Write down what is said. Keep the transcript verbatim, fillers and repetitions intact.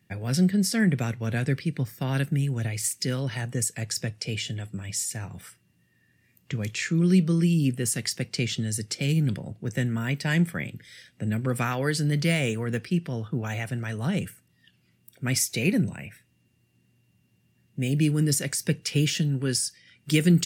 I wasn't concerned about what other people thought of me, would I still have this expectation of myself? Do I truly believe this expectation is attainable within my time frame, the number of hours in the day, or the people who I have in my life, my state in life? Maybe when this expectation was given